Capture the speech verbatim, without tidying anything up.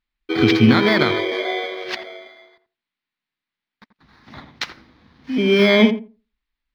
Christina Räder. Yeah.